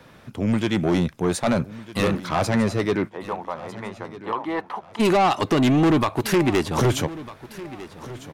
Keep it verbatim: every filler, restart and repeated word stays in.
동물들이 모이, 모여 사는 이런 예. 가상의 세계를 배경으로 한 애니메이션. 여기에 토끼가 어떤 임무를 받고 투입이 되죠. 그렇죠. 그렇죠.